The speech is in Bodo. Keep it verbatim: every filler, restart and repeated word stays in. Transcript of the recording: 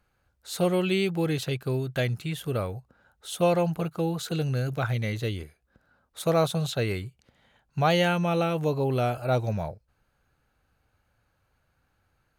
सरली वरिसाईखौ दाइनथि सुरआव स्वारमफोरखौ सोलोंनो बाहायनाय जायो, सरासनस्रायै मायामालवागौला रागमआव।